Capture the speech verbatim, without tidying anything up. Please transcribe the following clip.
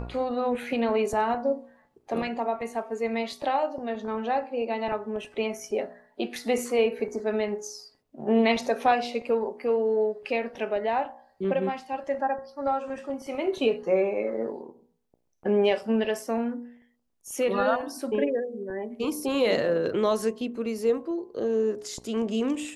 tudo finalizado. Também estava a pensar fazer mestrado, mas não já, queria ganhar alguma experiência e perceber se é efetivamente nesta faixa que eu, que eu quero trabalhar, uhum. para mais tarde tentar aprofundar os meus conhecimentos e até a minha remuneração ser claro, superior, sim. não é? Sim, sim. Nós aqui, por exemplo, distinguimos